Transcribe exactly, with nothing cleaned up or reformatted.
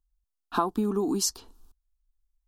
Havbiologisk.